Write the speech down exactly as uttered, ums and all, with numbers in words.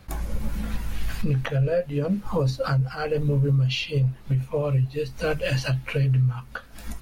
Nickelodeon was an early movie machine before registered as a trademark.